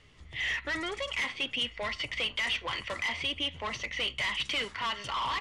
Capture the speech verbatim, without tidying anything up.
Removing S C P four sixty-eight dash one from S C P four sixty-eight dash two causes all